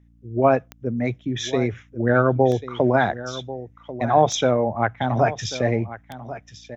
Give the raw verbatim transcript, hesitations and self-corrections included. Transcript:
what the Make You Safe wearable collects, and also I kind of like to say, I kind of like to say.